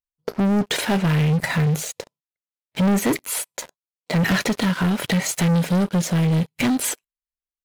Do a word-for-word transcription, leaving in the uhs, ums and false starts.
gut verweilen kannst. Wenn du sitzt, dann achte darauf, dass deine Wirbelsäule ganz